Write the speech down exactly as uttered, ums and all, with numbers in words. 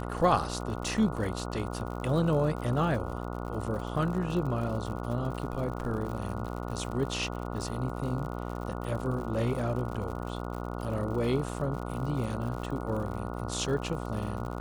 crossed the two great states of Illinois and Iowa over hundreds of miles of unoccupied prairie land as rich as anything that ever lay out of doors, on our way from Indiana to Oregon in search of land